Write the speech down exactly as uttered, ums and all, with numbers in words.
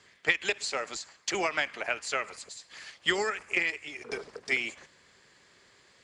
paid lip service to our mental health services. You're, uh, the, the